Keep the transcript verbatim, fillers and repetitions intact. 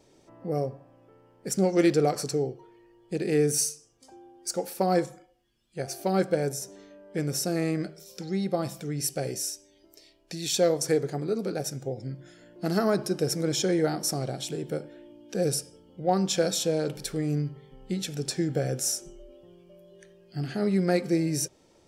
well, it's not really deluxe at all. It is, it's got five, yes, five beds in the same three by three space. These shelves here become a little bit less important. And how I did this, I'm going to show you outside actually, but there's one chest shared between each of the two beds. And how you make these